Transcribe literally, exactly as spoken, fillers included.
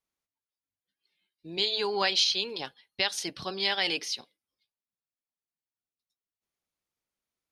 Meiyō Wei-shing perd ses premières élections.